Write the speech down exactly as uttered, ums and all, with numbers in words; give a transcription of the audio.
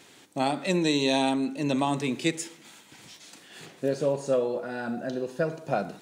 Uh, in the um, in the mounting kit, there's also um, a little felt pad